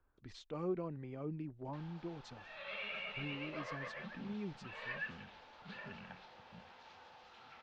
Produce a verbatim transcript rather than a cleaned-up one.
bestowed on me only one daughter, who is as beautiful